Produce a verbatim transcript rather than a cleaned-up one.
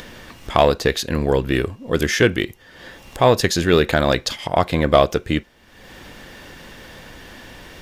politics and worldview, or there should be. Politics is really kind of like talking about the people.